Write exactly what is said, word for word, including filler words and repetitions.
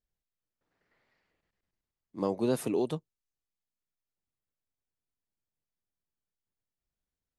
موجودة في الأوضة.